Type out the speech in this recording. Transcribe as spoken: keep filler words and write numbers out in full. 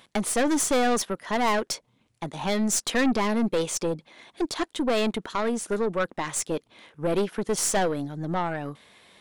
And so the sails were cut out, and the hens turned down and basted, and tucked away into Polly's little work-basket, ready for the sewing on the morrow.